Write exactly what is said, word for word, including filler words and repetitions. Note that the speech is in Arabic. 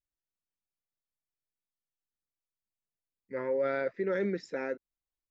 ما هو في نوعين من السعادة.